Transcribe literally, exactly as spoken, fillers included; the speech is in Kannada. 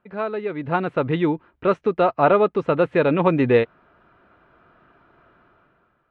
ಮೇಘಾಲಯ ವಿಧಾನಸಭೆಯು ಪ್ರಸ್ತುತ ಅರವತ್ತು ಸದಸ್ಯರನ್ನು ಹೊಂದಿದೆ.